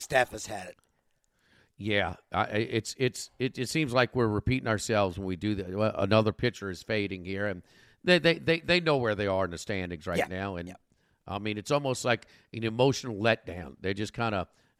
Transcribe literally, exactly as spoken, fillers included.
Steph has had it. Yeah, uh, it's it's it, it seems like we're repeating ourselves when we do that. Well, another pitcher is fading here, and they they, they, they know where they are in the standings right yeah. now. And yeah. I mean, it's almost like an emotional letdown. They just kind of